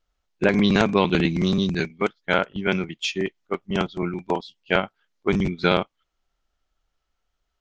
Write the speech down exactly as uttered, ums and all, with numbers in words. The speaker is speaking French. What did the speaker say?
La gmina borde les gminy de Głodka, Iwanowice, Kołk, Międzyluborzyca, Poniuza.